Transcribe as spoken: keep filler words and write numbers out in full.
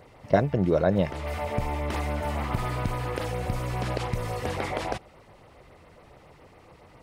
kan penjualannya.